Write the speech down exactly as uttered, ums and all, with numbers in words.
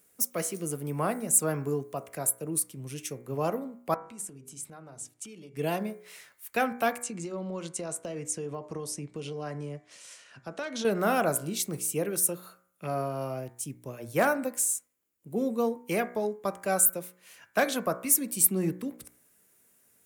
Спасибо за внимание. С вами был подкаст «Русский мужичок Говорун». Подписывайтесь на нас в Телеграме, ВКонтакте, где вы можете оставить свои вопросы и пожелания, а также на различных сервисах э, типа Яндекс, Google, Apple подкастов. Также подписывайтесь на YouTube.